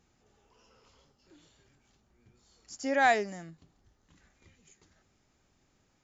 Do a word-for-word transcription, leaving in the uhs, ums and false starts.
стиральным